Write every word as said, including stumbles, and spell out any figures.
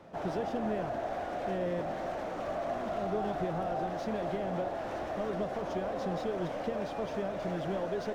Position there. Um, I don't know if he has, I haven't seen it again, but that was my first reaction, so it was Kenny's first reaction as well. But it's a